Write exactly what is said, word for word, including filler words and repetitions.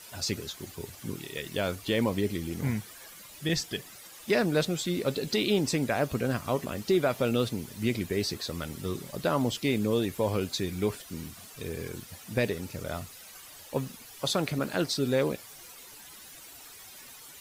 Jeg har sikkerhedssko på. Nu, jeg, jeg jammer virkelig lige nu. Mm. Hvis det. Jamen lad os nu sige, og det, det er en ting, der er på den her outline. Det er i hvert fald noget sådan virkelig basic, som man ved. Og der er måske noget i forhold til luften, øh, hvad det end kan være. Og, og sådan kan man altid lave